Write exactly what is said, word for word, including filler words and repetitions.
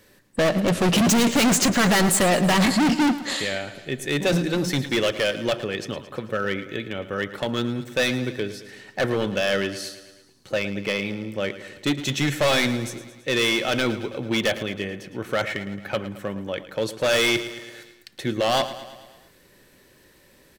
But if we can do things to prevent it, then yeah, it's, it doesn't it doesn't seem to be like a. Luckily, it's not very you know a very common thing because everyone there is playing the game. Like, did did you find it a? I know we definitely did refreshing coming from like cosplay to LARP.